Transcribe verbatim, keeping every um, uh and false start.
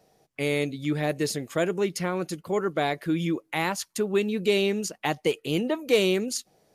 and you had this incredibly talented quarterback who you asked to win you games at the end of games,